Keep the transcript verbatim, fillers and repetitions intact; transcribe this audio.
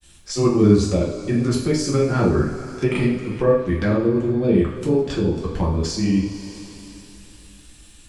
So it was that, in the space of an hour, they came abruptly down a little lane full tilt upon the sea.